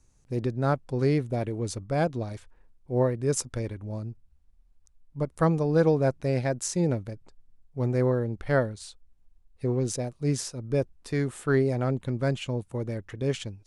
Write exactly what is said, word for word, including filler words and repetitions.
They did not believe that it was a bad life or a dissipated one, but from the little that they had seen of it when they were in Paris, it was at least a bit too free and unconventional for their traditions.